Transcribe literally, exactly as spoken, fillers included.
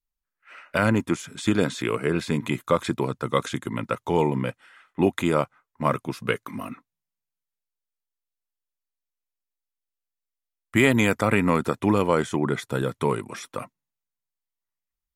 Äänitys Silensio Helsinki kaksituhattakaksikymmentäkolme, lukija Markus Beckman. Pieniä tarinoita tulevaisuudesta ja toivosta.